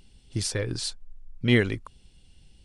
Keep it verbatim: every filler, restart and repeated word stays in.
he says, merely